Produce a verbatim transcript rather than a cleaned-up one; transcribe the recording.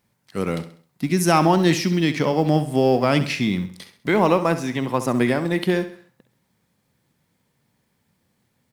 آره دیگه زمان نشون میده که آقا ما واقعا کیم. ببین حالا من چیزی که میخواستم بگم اینه که